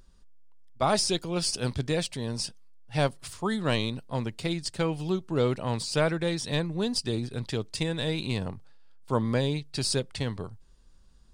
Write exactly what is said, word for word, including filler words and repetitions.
Bicyclists and pedestrians have free rein on the Cades Cove Loop Road on Saturdays and Wednesdays until ten a.m. from May to September.